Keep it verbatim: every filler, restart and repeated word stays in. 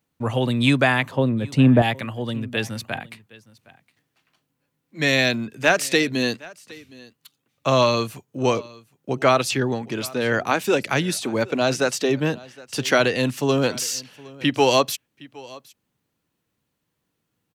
we're holding you back, holding the team back, and holding the business back. Man, that statement of what what got us here won't get us there. I feel like I used to weaponize that statement to try to influence people upstream.